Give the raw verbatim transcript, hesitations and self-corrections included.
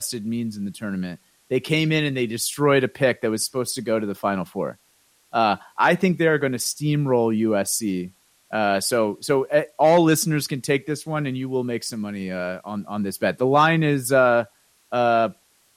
means in the tournament. They came in and they destroyed a pick that was supposed to go to the Final Four. Uh, I think they are going to steamroll U S C. Uh, so so uh, all listeners can take this one, and you will make some money uh, on, on this bet. The line is uh, uh,